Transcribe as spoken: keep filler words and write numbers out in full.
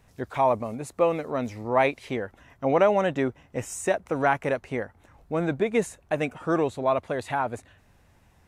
your collarbone, this bone that runs right here. And what I want to do is set the racket up here. One of the biggest, I think, hurdles a lot of players have is